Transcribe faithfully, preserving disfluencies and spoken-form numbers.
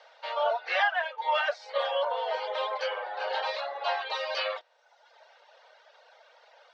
no tiene hueso.